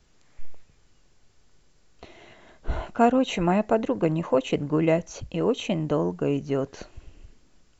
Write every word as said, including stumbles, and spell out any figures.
короче моя подруга не хочет гулять и очень долго идет